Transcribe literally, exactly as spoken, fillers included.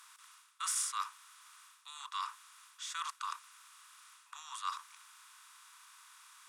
قصة أوضة شرطة بوظة.